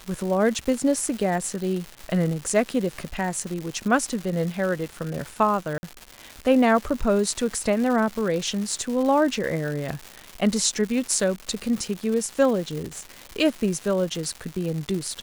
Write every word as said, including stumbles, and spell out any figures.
With large business sagacity and an executive capacity which must have been inherited from their father, they now proposed to extend their operations to a larger area and distribute soap to contiguous villages, if these villages could be induced